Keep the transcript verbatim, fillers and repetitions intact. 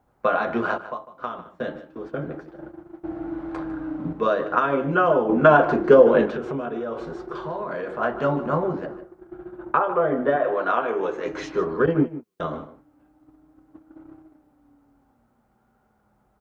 but I do have common sense to a certain extent. But I know not to go into somebody else's car if I don't know them. I learned that when I was extremely young.